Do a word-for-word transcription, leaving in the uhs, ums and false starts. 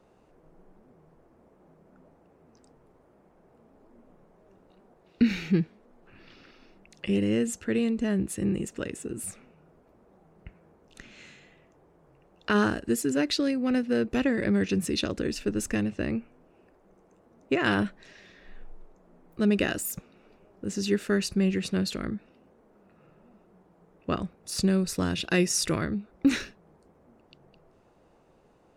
It is pretty intense in these places. Uh, this is actually one of the better emergency shelters for this kind of thing. Yeah. Let me guess. This is your first major snowstorm. Well, snow slash ice storm.